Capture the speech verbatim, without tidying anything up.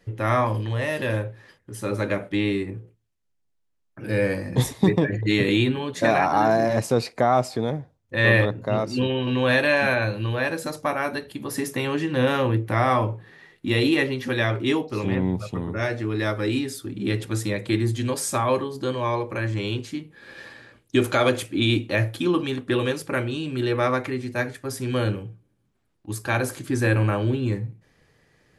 e tal, não era essas H P é, cinquenta G aí, não tinha nada. Ah, essas Cássio, né? É, Commodore Cássio. não, não era, não era essas paradas que vocês têm hoje não e tal. E aí a gente olhava, eu pelo menos Sim, na sim. faculdade, eu olhava isso e é tipo assim, aqueles dinossauros dando aula pra gente. E eu ficava tipo, e aquilo me, pelo menos pra mim, me levava a acreditar que tipo assim, mano, os caras que fizeram na unha